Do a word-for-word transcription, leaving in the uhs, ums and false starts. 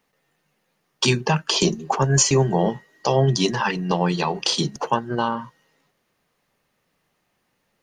叫得乾坤燒鵝，當然係內有乾坤啦